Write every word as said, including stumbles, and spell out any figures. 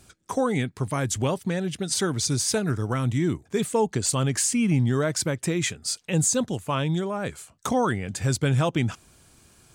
Corient provides wealth management services centered around you. They focus on exceeding your expectations and simplifying your life. Corient has been helping